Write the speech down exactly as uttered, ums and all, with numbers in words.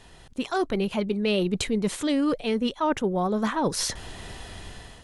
The opening had been made between the flue and the outer wall of the house.